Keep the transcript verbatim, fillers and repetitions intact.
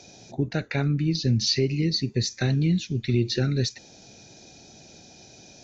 Executa canvis en celles i pestanyes utilitzant les tecles.